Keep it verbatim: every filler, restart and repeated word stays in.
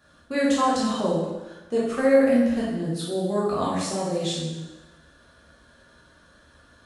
We are taught to hope that prayer and penitence will work on our salvation.